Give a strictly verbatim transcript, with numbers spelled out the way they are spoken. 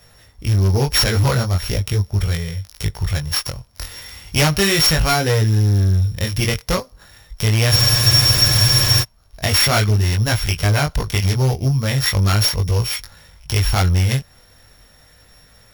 y luego observo la magia que ocurre, que ocurre en esto. Y antes de cerrar el, el directo, quería... He hecho algo de una fricada porque llevo un mes o más o dos que farmeé